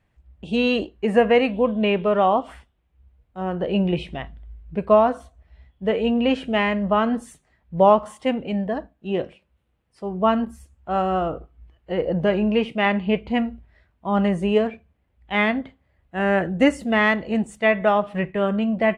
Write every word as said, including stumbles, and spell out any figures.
he is a very good neighbor of uh, the Englishman, because the Englishman once boxed him in the ear. So once uh, the Englishman hit him on his ear, and uh, this man, instead of returning that